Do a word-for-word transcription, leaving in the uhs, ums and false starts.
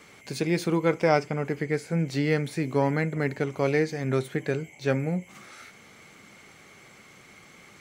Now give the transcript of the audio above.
तो चलिए शुरू करते हैं आज का notification. GMC government medical college and hospital Jammu